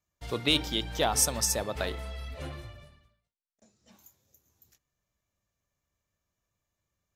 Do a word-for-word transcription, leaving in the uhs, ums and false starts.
तो देखिए क्या समस्या बताई।